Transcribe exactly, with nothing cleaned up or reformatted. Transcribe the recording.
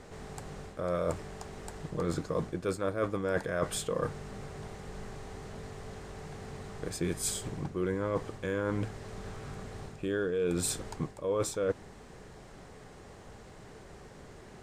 uh, what is it called? It does not have the Mac App Store. I see it's booting up, and here is O S X.